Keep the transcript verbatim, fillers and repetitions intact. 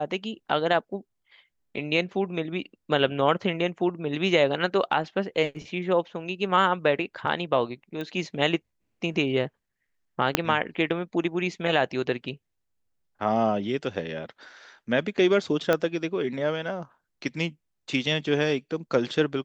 बात है कि अगर आपको इंडियन फूड मिल भी, मतलब नॉर्थ इंडियन फूड मिल भी जाएगा ना, तो आसपास ऐसी शॉप्स होंगी कि वहाँ आप बैठ के खा नहीं पाओगे, क्योंकि उसकी स्मेल इतनी तेज है। वहाँ के मार्केटों में पूरी पूरी स्मेल आती है उधर की। हाँ ये तो है यार। मैं भी कई बार सोच रहा था कि देखो इंडिया में ना कितनी चीजें जो है एकदम कल्चर